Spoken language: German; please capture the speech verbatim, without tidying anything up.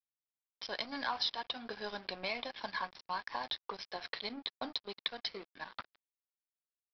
Zur Innenausstattung gehören Gemälde von Hans Marquardt, Gustav Klimt und Viktor Tilgner.